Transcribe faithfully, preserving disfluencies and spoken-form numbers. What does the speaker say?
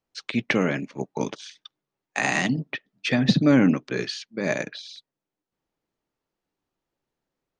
Skeeter on vocals, and James Marino plays bass.